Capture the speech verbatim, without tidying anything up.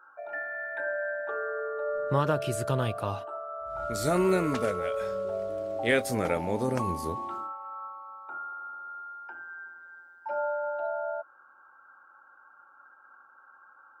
まだ気づかないか。残念だが奴なら戻らんぞ。